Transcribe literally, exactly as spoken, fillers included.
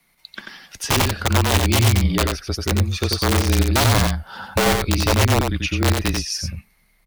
В целях экономии времени я распространю все свое заявление, но резюмирую ключевые тезисы.